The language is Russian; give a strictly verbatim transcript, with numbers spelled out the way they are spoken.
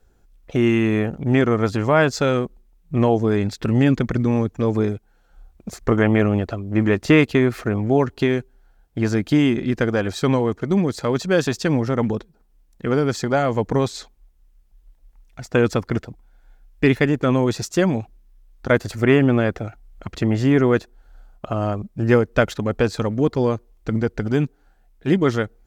И мир развивается, новые инструменты придумывают, новые в программировании, там, библиотеки, фреймворки, языки и так далее. Все новое придумывается, а у тебя система уже работает. И вот это всегда вопрос остается открытым. Переходить на новую систему, тратить время на это, оптимизировать, делать так, чтобы опять все работало, т.д. т.д. Либо же